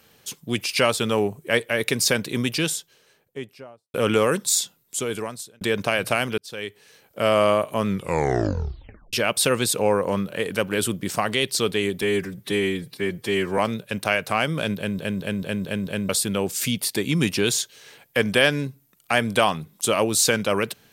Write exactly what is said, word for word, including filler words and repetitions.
which just, you know, I, I can send images. It just uh, learns. So it runs the entire time, let's say, uh, on oh. App Service or on A W S would be Fargate. So they they they they, they run entire time and and, and, and, and, and and just, you know, feed the images. And then I'm done. So I will send a red